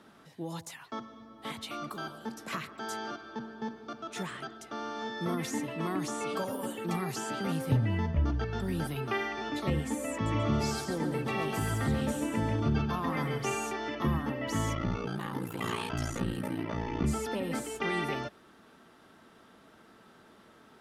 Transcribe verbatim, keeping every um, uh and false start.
Water, magic, gold, packed, dragged, mercy, mercy, gold, mercy, breathing, breathing, place, swollen, place, place, arms, arms, mouthing, breathing, space, breathing.